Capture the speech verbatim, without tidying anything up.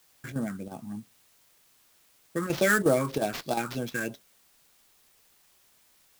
Remember that one. From the third row, Seth laughs and said,